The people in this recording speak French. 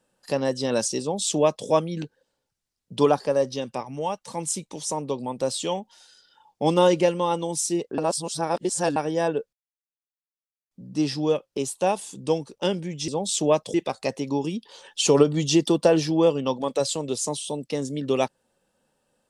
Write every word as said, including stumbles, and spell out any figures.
canadiens la saison, soit trois mille dollars canadiens par mois, trente-six pour cent d'augmentation. On a également annoncé la salariale des joueurs et staff, donc un budget, soit trois par catégorie. Sur le budget total joueur, une augmentation de cent soixante-quinze mille dollars